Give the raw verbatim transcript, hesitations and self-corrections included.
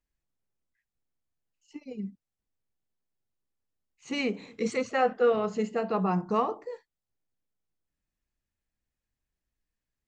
Sì, sì, e sei stato, sei stato a Bangkok?